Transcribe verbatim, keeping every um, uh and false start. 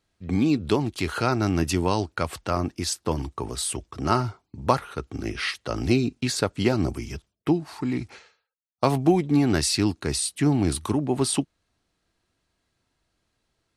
дни Дон Кихано надевал кафтан из тонкого сукна, бархатные штаны и софьяновые туфли, а в будни носил костюм из грубого сукна.